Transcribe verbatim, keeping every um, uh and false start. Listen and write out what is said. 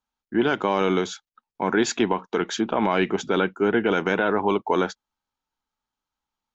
Ülekaalulus on riskifaktoriks südamehaigustele, kõrgele vererõhule, kolesteroolile.